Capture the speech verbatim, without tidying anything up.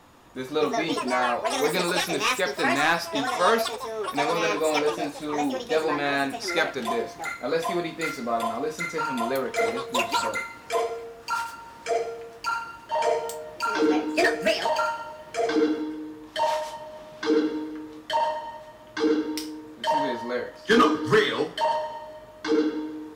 this little beat. Now, we're going to listen to Skepta Nasty first, and then we're going to go and listen to Devilman Skepta Diss. Now, let's see what he thinks about it. Now, listen to him lyrically. This beat's dope. You're not real. Listen to his lyrics. You're not real.